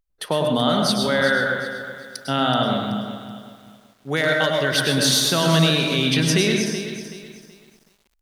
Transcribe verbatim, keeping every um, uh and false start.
twelve months where, um, where oh, there's been so many agencies